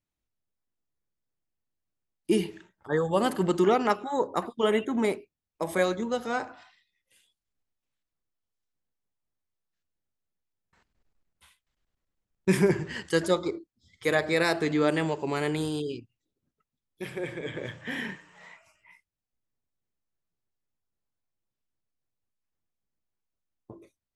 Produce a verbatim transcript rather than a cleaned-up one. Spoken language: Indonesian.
Ih, ayo banget kebetulan aku aku bulan itu me Ovel juga, Kak. Cocok. Kira-kira tujuannya mau kemana nih?